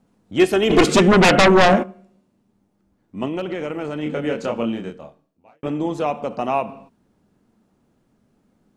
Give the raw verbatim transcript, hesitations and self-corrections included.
ये शनि वृश्चिक में बैठा हुआ है, मंगल के घर में शनि कभी अच्छा फल नहीं देता। भाई बंधुओं से आपका तनाव